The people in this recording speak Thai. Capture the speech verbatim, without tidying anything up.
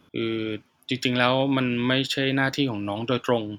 คือจริงๆแล้วมันไม่ใช่หน้าที่ของน้องโดยตรง